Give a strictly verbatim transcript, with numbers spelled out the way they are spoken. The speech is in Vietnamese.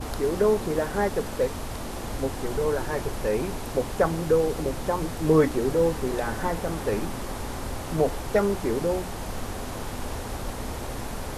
Triệu đô thì là hai mươi tỷ, một triệu đô là hai mươi tỷ, một trăm đô, một trăm mười triệu đô thì là hai trăm tỷ, một trăm triệu đô